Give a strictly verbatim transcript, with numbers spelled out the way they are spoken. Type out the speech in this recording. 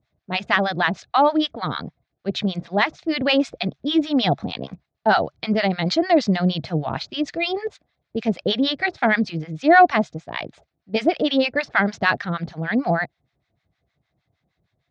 My salad lasts all week long, which means less food waste and easy meal planning. Oh, and did I mention there's no need to wash these greens? Because eighty acres Farms uses zero pesticides. Visit eighty acres farms dot com to learn more.